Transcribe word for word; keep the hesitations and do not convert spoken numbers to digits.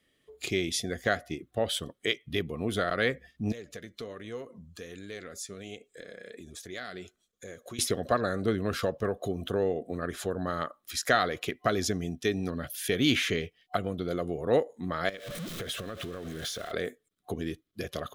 che i sindacati possono e debbono usare nel territorio delle relazioni eh, industriali. Eh, qui stiamo parlando di uno sciopero contro una riforma fiscale che palesemente non afferisce al mondo del lavoro, ma è per sua natura universale, come detta la